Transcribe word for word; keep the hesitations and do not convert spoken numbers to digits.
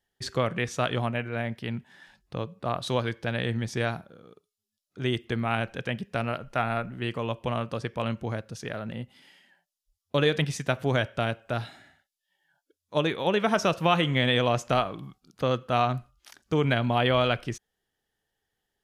Discordissa, johon edelleenkin tota, suosittelen ihmisiä liittymään, että etenkin tänä, tänä viikonloppuna oli tosi paljon puhetta siellä, niin oli jotenkin sitä puhetta, että oli, oli vähän sellaista vahingon iloista tota, tunnelmaa joillakin